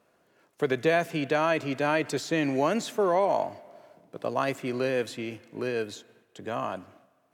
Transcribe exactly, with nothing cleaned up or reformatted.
For the death he died, he died to sin once for all, but the life he lives, he lives to God.